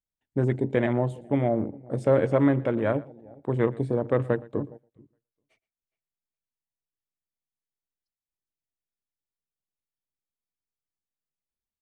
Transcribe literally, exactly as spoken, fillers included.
Desde que tenemos como esa, esa mentalidad, pues yo creo que sería perfecto.